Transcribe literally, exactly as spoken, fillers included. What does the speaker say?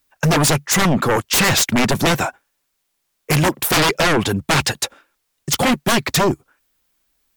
and there was a trunk or chest made of leather. It looked very old and battered. It's quite big, too.